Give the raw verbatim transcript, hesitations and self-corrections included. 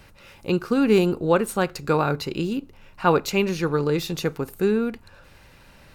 including what it's like to go out to eat, how it changes your relationship with food,